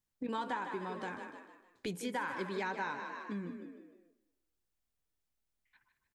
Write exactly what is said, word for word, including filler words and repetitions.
比猫大，比猫大，比鸡大也比鸭大。嗯，